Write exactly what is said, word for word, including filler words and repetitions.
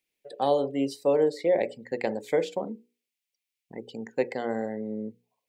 all of these photos here. I can click on the first one. I can click on